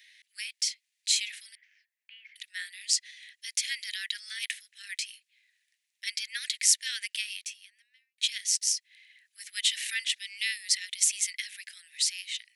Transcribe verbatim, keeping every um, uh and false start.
Wit, cheerfulness, decent manners, attended our delightful party, and did not expel the gaiety and the merry jests with which a Frenchman knows how to season every conversation.